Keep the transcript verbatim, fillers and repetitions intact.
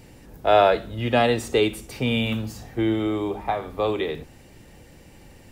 uh, United States teams who have voted.